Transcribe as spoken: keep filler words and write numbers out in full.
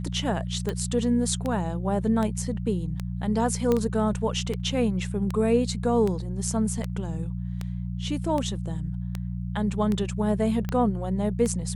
the church that stood in the square where the knights had been, and as Hildegard watched it change from grey to gold in the sunset glow, she thought of them, and wondered where they had gone when their business